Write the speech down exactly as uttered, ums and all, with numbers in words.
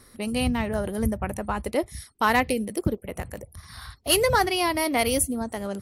வெங்கையா நாயுடு அவர்கள் இந்த படத்தை பார்த்துட்டு பாராட்டியிருந்தது குறிப்பிடத்தக்கது. இந்த மாதிரியான நிறைய சினிமா தகவல்